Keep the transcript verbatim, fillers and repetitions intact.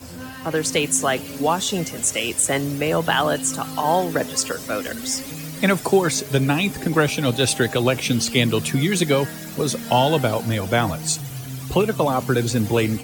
Other states like Washington state send mail ballots to all registered voters. And of course, the ninth Congressional District election scandal two years ago was all about mail ballots. Political operatives in Bladen